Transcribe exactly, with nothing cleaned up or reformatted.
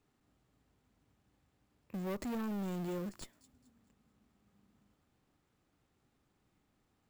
вот я умею делать